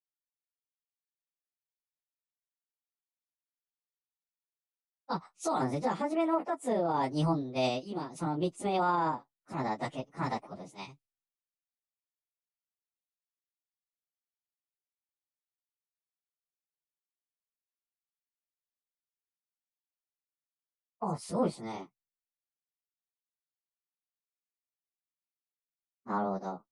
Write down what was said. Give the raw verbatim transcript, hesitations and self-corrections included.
あ、そうなんですね。じゃあ、初めの二つは日本で、今、その三つ目はカナダだけ、カナダってことですね。あ、すごいですね。なるほど。